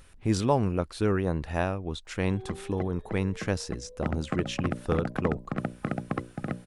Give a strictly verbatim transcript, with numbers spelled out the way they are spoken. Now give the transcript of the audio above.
His long, luxuriant hair was trained to flow in quaint tresses down his richly furred cloak.